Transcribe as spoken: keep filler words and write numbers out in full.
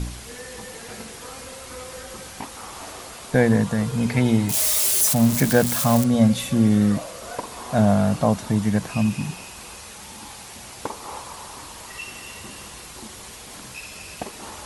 对对对，你可以从这个汤面去呃倒推这个汤底。